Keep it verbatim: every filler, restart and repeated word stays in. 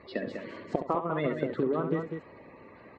For problem is to run this